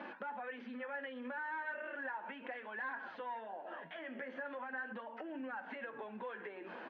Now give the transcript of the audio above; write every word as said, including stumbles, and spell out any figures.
Va Fabricinho, va Neymar, la pica y golazo. Empezamos ganando uno a cero con gol de